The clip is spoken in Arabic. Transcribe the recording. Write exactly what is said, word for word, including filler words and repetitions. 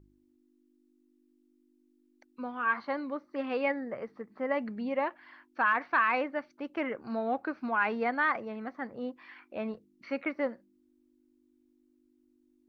ما هو عشان بصي هي ال- السلسلة كبيرة، فعارفة عايزة افتكر مواقف معينة، يعني مثلا ايه، يعني فكرة